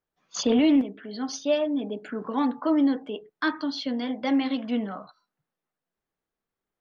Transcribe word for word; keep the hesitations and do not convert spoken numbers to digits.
C'est l'une des plus anciennes et des plus grandes communautés intentionnelles d'Amérique du Nord.